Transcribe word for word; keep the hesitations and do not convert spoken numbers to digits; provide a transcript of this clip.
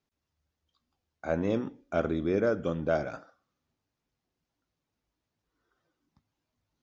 Anem a Ribera d'Ondara.